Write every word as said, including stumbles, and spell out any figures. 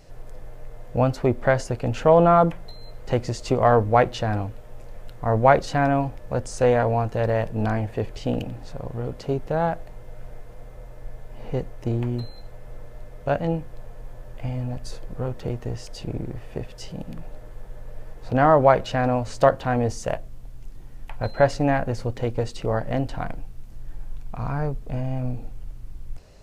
Once we press the control knob, it takes us to our white channel. Our white channel, let's say I want that at nine fifteen. So rotate that, hit the button, and let's rotate this to fifteen. So now our white channel start time is set. By pressing that, this will take us to our end time. I am